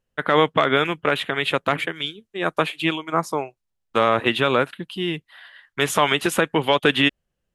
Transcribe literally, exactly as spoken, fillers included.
acaba pagando praticamente a taxa mínima e a taxa de iluminação da rede elétrica, que mensalmente sai por volta de